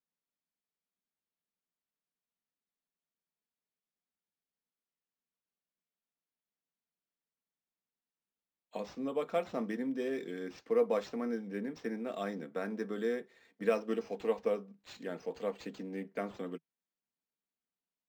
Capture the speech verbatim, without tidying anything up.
Aslına bakarsan benim de, eee, spora başlama nedenim seninle aynı. Ben de, böyle, biraz, böyle, fotoğraflar ç yani fotoğraf çekindikten sonra, böyle